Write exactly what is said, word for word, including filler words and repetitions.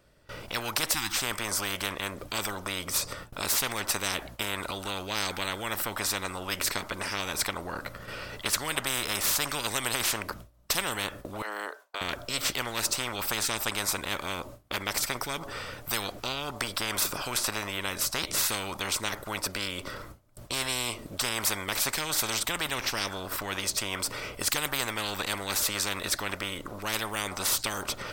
And we'll get to the Champions League and, and other leagues uh, similar to that in a little while, but I want to focus in on the Leagues Cup and how that's going to work. It's going to be a single elimination tournament where uh, each M L S team will face off against an, uh, a Mexican club. They will all be games hosted in the United States, so there's not going to be any games in Mexico, so there's going to be no travel for these teams. It's going to be in the middle of the M L S season. It's going to be right around the start